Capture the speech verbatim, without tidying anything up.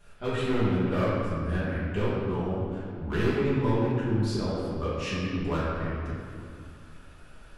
Out here in the dark, the man I don't know, railing and moaning to himself about shooting Black Panther.